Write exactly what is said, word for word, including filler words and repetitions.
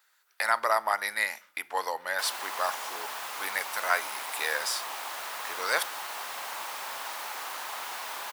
Ένα πράγμα είναι οι υποδομές που υπάρχουν, που είναι τραγικές, και το δεύτερο